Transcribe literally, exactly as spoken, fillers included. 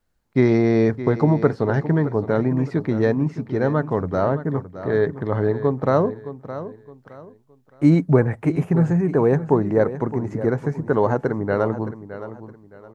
que fue como personajes que me encontré al inicio que ya ni siquiera me acordaba que los, que, que los había encontrado. Y bueno, es que, es que no sé si te voy a spoilear, porque ni siquiera sé si te lo vas a terminar algún.